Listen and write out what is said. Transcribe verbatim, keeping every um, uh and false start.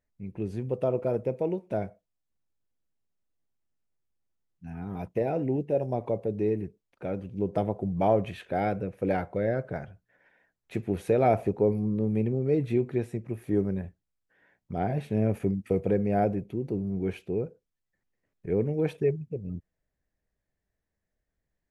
Inclusive botaram o cara até pra lutar. Não, até a luta era uma cópia dele. O cara lutava com balde, escada. Eu falei, ah, qual é, cara? Tipo, sei lá, ficou no mínimo medíocre assim pro filme, né? Mas, né, o filme foi premiado e tudo, todo mundo gostou. Eu não gostei muito, não.